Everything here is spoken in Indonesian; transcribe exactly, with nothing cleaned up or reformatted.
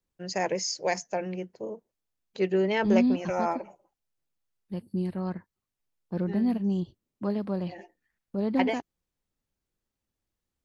series western gitu. Judulnya Black Hmm, apa Mirror. tuh? Black Mirror. Baru Hmm, denger nih. Boleh, boleh. ya. Boleh dong, Ada Kak.